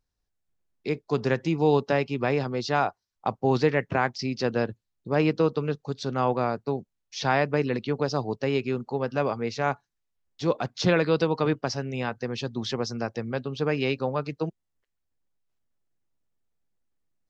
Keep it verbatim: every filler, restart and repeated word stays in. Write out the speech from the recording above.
एक कुदरती वो होता है कि भाई हमेशा अपोजिट अट्रैक्ट्स ईच अदर। भाई ये तो तुमने खुद सुना होगा। तो शायद भाई लड़कियों को ऐसा होता ही है कि उनको मतलब हमेशा जो अच्छे लड़के होते हैं वो कभी पसंद नहीं आते, हमेशा दूसरे पसंद आते हैं। मैं तुमसे भाई यही कहूंगा कि तुम